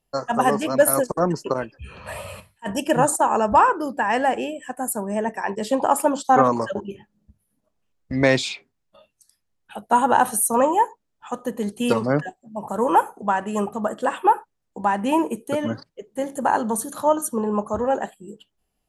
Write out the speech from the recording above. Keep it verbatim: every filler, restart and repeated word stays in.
لا طب خلاص، هديك انا بس، اصلا مستعجل. هديك الرصة على بعض وتعالى ايه هات هسويها لك عندي عشان انت اصلا مش ان هتعرف شاء الله. تسويها. ماشي. حطها بقى في الصينية. حط تلتين تمام. مكرونة وبعدين طبقة لحمة وبعدين تمام. التلت التلت بقى البسيط خالص من المكرونة الأخير.